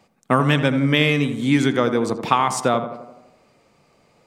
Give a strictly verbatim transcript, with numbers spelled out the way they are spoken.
I remember many years ago there was a pastor